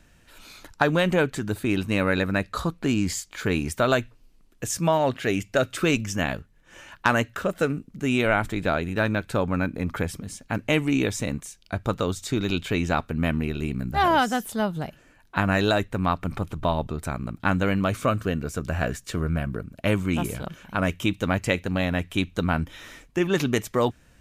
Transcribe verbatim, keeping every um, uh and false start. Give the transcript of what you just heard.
I went out to the field near where I live and I cut these trees. They're like small trees, they're twigs now. And I cut them the year after he died. He died in October and in Christmas. And every year since, I put those two little trees up in memory of Liam in the oh, house. Oh, that's lovely. And I light them up and put the baubles on them. And they're in my front windows of the house to remember him every that's year. Lovely. And I keep them, I take them away and I keep them. And they've little bits broke.